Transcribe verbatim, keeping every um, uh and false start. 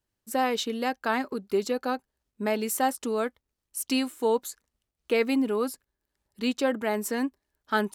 जाय आशिल्ल्या कांय उद्देजकांक Melissa Stuart, Steve Forbes, Kevin rose, Richard Branson हांच